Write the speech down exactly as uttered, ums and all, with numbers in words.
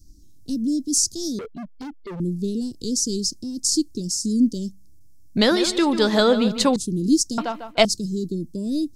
er blevet beskrevet i digte, noveller, essays og artikler siden da. Med i studiet havde vi to journalister, Asger Hedegaard Boye